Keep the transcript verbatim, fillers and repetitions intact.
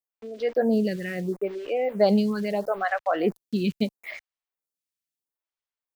मुझे तो नहीं लग रहा है अभी के लिए, वेन्यू वगैरह तो हमारा कॉलेज ही है।